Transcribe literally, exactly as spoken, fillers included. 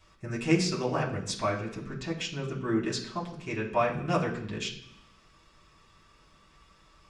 In the case of the labyrinth spider, the protection of the brood is complicated by another condition.